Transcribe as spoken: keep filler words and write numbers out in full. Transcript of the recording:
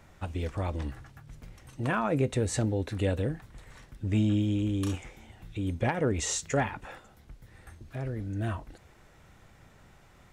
not be a problem. Now I get to assemble together the, the battery strap, battery mount.